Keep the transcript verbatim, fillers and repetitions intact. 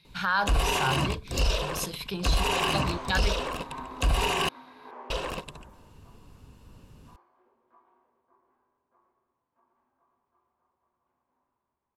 errado, sabe? Você fica instigando alguém cada.